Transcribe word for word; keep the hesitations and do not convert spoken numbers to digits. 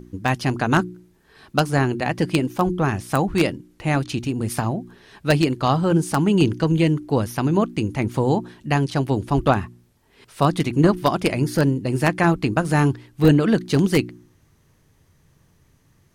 ba trăm ca mắc. Bắc Giang đã thực hiện phong tỏa sáu huyện theo chỉ thị mười sáu và hiện có hơn sáu mươi nghìn công nhân của sáu mươi mốt tỉnh, thành phố đang trong vùng phong tỏa. Phó Chủ tịch nước Võ Thị Ánh Xuân đánh giá cao tỉnh Bắc Giang vừa nỗ lực chống dịch,